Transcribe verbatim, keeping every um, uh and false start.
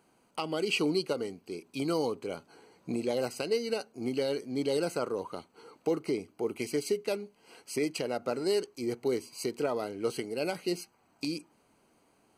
amarilla únicamente y no otra, ni la grasa negra ni la, ni la grasa roja. ¿Por qué? Porque se secan, se echan a perder y después se traban los engranajes y